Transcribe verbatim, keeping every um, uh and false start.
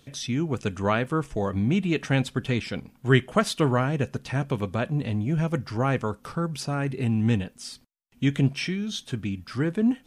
you with a driver for immediate transportation. Request a ride at the tap of a button and you have a driver curbside in minutes. You can choose to be driven,